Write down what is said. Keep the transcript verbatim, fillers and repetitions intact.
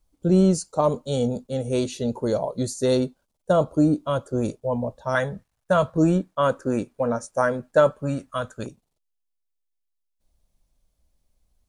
please come in in Haitian Creole. You say, t'en prie, entrez. One more time. T'en prie, entrez. One last time. T'en prie, entrez.